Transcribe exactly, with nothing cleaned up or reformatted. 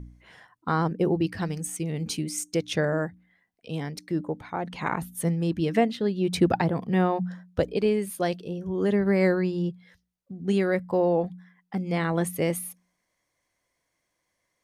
Um, it will be coming soon to Stitcher and Google Podcasts and maybe eventually YouTube. I don't know, but it is like a literary, lyrical analysis